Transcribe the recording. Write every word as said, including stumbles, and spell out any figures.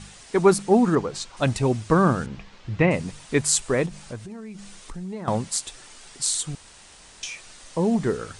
It was odorless until burned. Then it spread a very pronounced sweet odor.